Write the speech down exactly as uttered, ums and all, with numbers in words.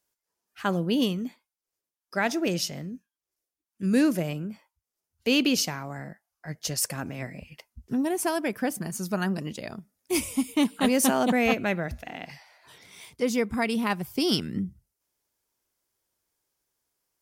Halloween, graduation, moving, baby shower, or just got married. I'm going to celebrate Christmas is what I'm going to do. I'm going to celebrate my birthday. Does your party have a theme?